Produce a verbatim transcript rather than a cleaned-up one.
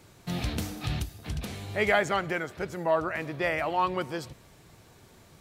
Hey guys, I'm Dennis Pitzenbarger, and today, along with this